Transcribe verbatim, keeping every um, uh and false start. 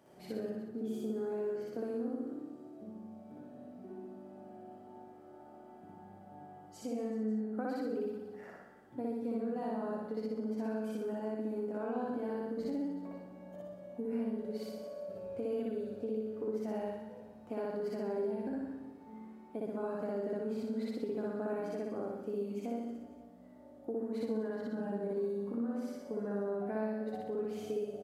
Czy Missinaja stoją? see on kasulik väikene ülevaatus, et me saaksime läbi enda alateadvused ühendust terviklikkuse teadvuse väljaga, et vaadelda, mis mustrid on parasjagu aktiivsed, kuhu suunas me oleme liikumas, kui me oma praegust kurssi